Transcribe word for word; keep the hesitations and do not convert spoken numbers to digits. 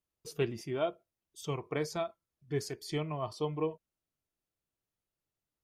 felicidad, sorpresa, decepción o asombro